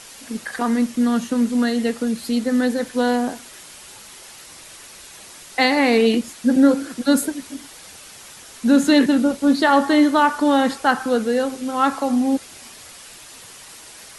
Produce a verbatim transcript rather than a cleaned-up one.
porque realmente nós somos uma ilha conhecida, mas é pela. É isso. No, no, do centro do Funchal tens lá com a estátua dele, não há como